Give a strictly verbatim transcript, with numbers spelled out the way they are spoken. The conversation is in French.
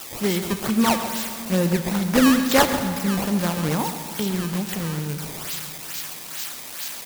C'est effectivement euh, depuis deux mille quatre que nous sommes à Orléans. Et donc, euh,